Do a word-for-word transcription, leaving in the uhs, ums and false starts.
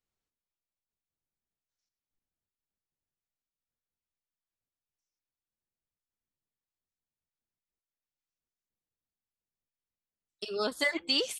¿Y vos sentís